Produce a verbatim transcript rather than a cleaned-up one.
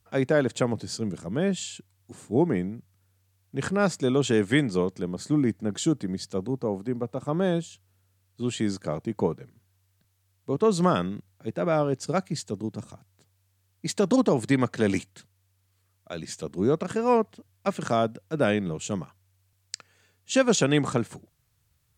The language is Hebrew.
הייתה אלף תשע מאות עשרים וחמש, ופרומין נכנס ללא שהבין זאת למסלול להתנגשות עם הסתדרות העובדים בת החמש, זו שהזכרתי קודם. באותו זמן הייתה בארץ רק הסתדרות אחת, הסתדרות העובדים הכללית. על הסתדרויות אחרות אף אחד עדיין לא שמע. שבע שנים חלפו.